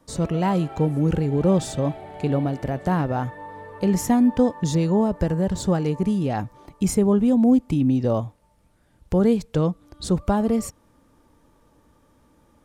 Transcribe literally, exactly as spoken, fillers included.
Sor Laico, muy riguroso, que lo maltrataba, el santo llegó a perder su alegría y se volvió muy tímido. Por esto, sus padres